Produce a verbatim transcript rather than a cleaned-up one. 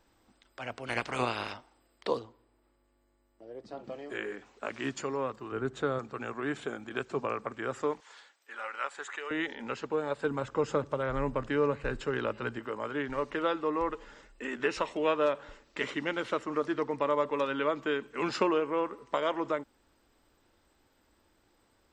para poner a prueba todo. A la derecha, Antonio. Eh, aquí, Cholo, a tu derecha, Antonio Ruiz, en directo para el partidazo. Y la verdad es que hoy no se pueden hacer más cosas para ganar un partido de las que ha hecho hoy el Atlético de Madrid, ¿no? Queda el dolor eh, de esa jugada que Jiménez hace un ratito comparaba con la del Levante, un solo error, pagarlo tan...